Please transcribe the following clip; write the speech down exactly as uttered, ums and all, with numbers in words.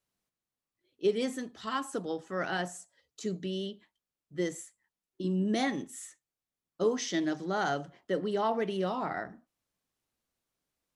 It isn't possible for us to be this immense ocean of love that we already are